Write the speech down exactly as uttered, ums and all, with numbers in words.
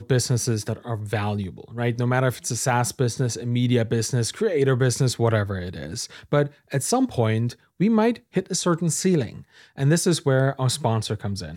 businesses that are valuable, right? No matter if it's a SaaS business, a media business, creator business, whatever it is. But at some point, we might hit a certain ceiling. And this is where our sponsor comes in.